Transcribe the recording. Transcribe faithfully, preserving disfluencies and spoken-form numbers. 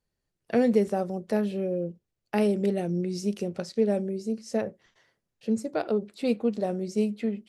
Un des avantages, heu, à aimer la musique, hein, parce que la musique, ça je ne sais pas, heu, tu écoutes la musique, tu